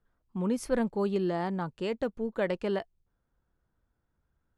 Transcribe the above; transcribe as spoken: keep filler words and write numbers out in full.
முனீஸ்வரன் கோயில்ல நான் கேட்ட பூ கிடைக்கல.